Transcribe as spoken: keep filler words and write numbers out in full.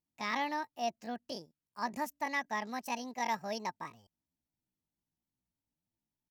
କାରଣ ଏ ତ୍ରୁଟି ଅଧସ୍ତନ କର୍ମଚାରୀଙ୍କର ହୋଇ ନ ପାରେ।